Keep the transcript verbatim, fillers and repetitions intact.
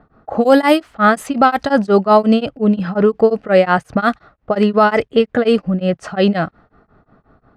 खोलाई फाँसीबाट जोगाउने उनीहरूको प्रयासमा परिवार एक्लै हुने छैन।